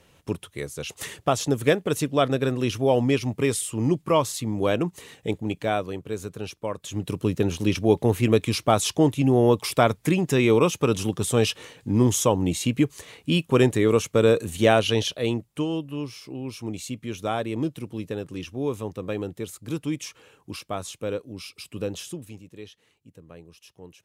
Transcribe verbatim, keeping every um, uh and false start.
portuguesas. Passos navegante para circular na Grande Lisboa ao mesmo preço no próximo ano. Em comunicado, a empresa de Transportes Metropolitanos de Lisboa confirma que os passos continuam a custar trinta euros para deslocações num só município e quarenta euros para viagens em todos os municípios da área metropolitana de Lisboa. Vão também manter-se gratuitos os passos para os estudantes sub vinte e três e também os descontos